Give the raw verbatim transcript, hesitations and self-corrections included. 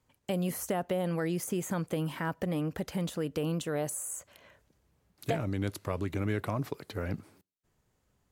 and you step in where you see something happening potentially dangerous. Yeah, I mean, it's probably going to be a conflict, right?